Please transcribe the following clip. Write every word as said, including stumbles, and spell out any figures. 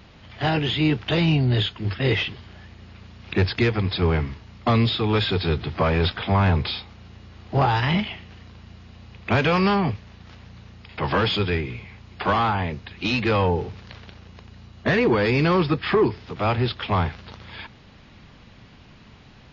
How does he obtain this confession? It's given to him, unsolicited by his clients. Why? I don't know. Perversity, pride, ego. Anyway, he knows the truth about his client.